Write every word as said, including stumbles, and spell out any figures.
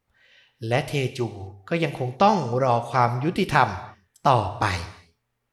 และเทจูก็ยังคงต้องรอความยุติธรรมต่อไป